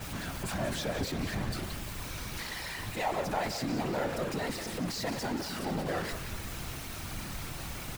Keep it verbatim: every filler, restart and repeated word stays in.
Of hij of zij is intelligent. Ja, wat wij zien, dat leeft in het center van de berg.